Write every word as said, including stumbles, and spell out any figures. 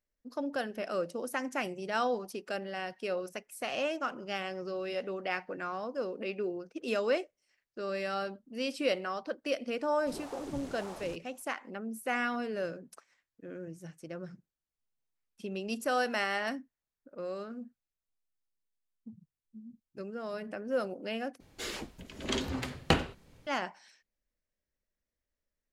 Cũng không cần phải ở chỗ sang chảnh gì đâu, chỉ cần là kiểu sạch sẽ gọn gàng, rồi đồ đạc của nó kiểu đầy đủ thiết yếu ấy, rồi ờ, di chuyển nó thuận tiện thế thôi, chứ cũng không cần phải khách sạn năm sao hay là ừ, giật gì đâu mà. Thì mình đi chơi mà. Ừ, đúng rồi, tắm rửa ngủ nghe các thứ là